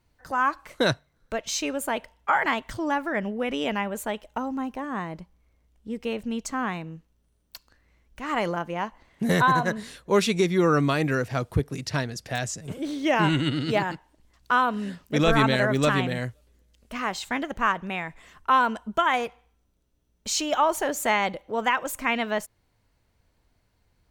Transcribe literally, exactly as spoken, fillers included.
clock. But she was like, aren't I clever and witty? And I was like, oh, my God, you gave me time. God, I love ya. Um, or she gave you a reminder of how quickly time is passing. Yeah, yeah. Um, we love you, Mare. We love time. you, Mare. Gosh, friend of the pod, Mare. Um, but she also said, well, that was kind of a